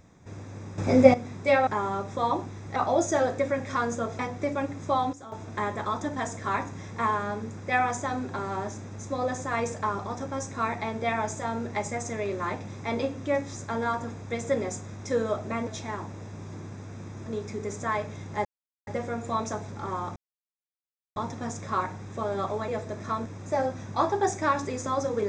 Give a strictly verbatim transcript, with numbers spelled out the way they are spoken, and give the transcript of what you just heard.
And then there are uh, form. There are also different kinds of uh, different forms of uh, the Autopass card. Um, there are some uh, smaller size uh, Autopass card, and there are some accessory like, and it gives a lot of business to management need to decide uh, different forms of uh, Autopass card for the O I D of the company. So Autopass cards is also